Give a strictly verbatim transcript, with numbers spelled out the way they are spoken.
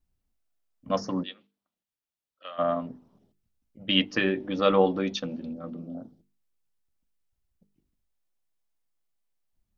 Nasıl diyeyim? Eee beat'i güzel olduğu için dinliyordum yani.